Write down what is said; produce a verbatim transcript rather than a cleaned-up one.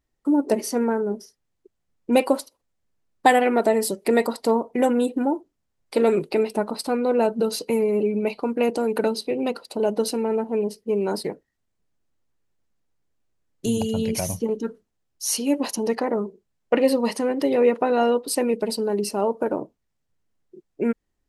como tres semanas. Me costó, para rematar eso, que me costó lo mismo que lo que me está costando las dos, el mes completo en CrossFit, me costó las dos semanas en el gimnasio. Bastante Y caro. siento, sí, es bastante caro. Porque supuestamente yo había pagado semi personalizado, pero